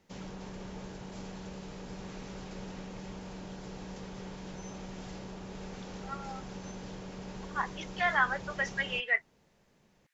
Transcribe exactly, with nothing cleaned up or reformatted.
हाँ, इसके अलावा तो बस मैं यही करती